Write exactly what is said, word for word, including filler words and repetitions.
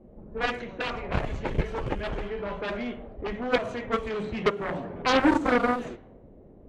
C'est vrai qu'il t'arrive à dire quelque chose de merveilleux dans ta vie, et vous à ses côtés aussi, je pense.